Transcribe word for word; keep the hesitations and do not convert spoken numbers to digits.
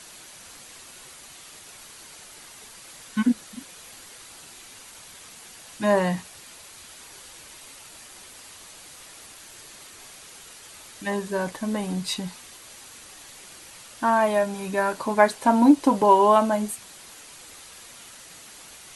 Hum. É, exatamente. Ai, amiga, a conversa tá muito boa, mas